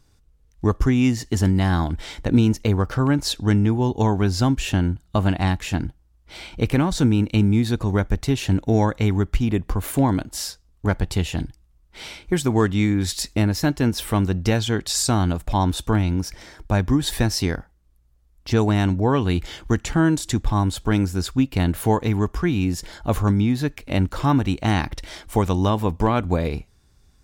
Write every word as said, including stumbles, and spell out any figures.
Reprise is a noun that means a recurrence, renewal, or resumption of an action. It can also mean a musical repetition or a repeated performance, repetition. Here's the word used in a sentence from The Desert Sun of Palm Springs by Bruce Fessier. Joanne Worley returns to Palm Springs this weekend for a reprise of her music and comedy act For the Love of Broadway.